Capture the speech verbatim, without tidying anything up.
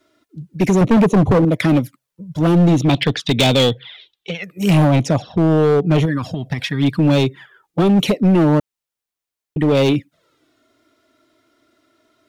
because I think it's important to kind of blend these metrics together. It, you know, it's a whole, measuring a whole picture. You can weigh one kitten or to weigh